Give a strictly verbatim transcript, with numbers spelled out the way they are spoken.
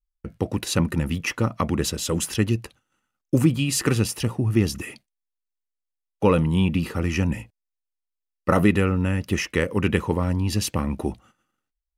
Pokud semkne víčka a bude se soustředit, uvidí skrze střechu hvězdy. Kolem ní dýchaly ženy. Pravidelné těžké oddechování ze spánku.